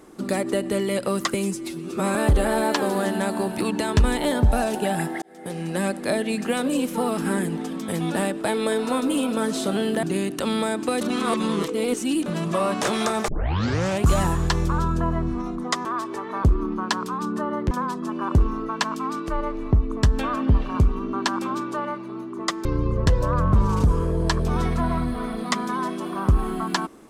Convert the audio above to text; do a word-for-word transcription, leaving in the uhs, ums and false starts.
Got that the little things to matter, but when I go build down my empire, yeah. And I carry Grammy for hand, and I buy my mommy mansion that they on my body, mom, they see the bottom of my yeah.